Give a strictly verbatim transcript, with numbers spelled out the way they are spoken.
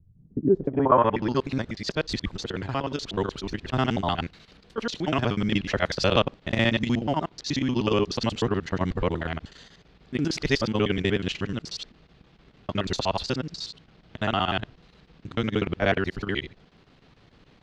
First, we don't have a media track set up, and we want to load some sort of return program. In this case, I'm loading data instruments, numbers of substance, and I'm going to go to battery free.